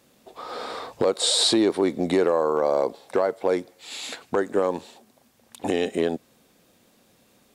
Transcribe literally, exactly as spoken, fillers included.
let's see if we can get our uh, dry plate brake drum in, in